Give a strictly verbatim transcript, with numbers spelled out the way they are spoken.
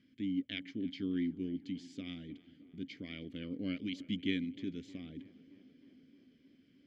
the actual jury will decide the trial there, or at least begin to decide.